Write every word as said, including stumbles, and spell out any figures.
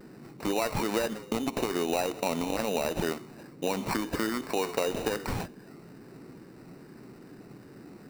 We watch the red indicator light on the analyzer. One, two, three, four, five, six.